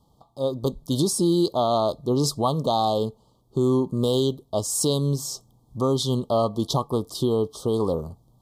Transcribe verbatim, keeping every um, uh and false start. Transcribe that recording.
Uh, but did you see, uh, there's this one guy who made a Sims version of the Chocolatier trailer.